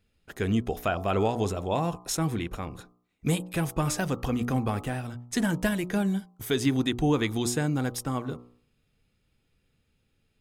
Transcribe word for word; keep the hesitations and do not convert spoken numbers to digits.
Reconnu pour faire valoir vos avoirs sans vous les prendre. Mais quand vous pensez à votre premier compte bancaire, tu sais, dans le temps à l'école, là, vous faisiez vos dépôts avec vos scènes dans la petite enveloppe.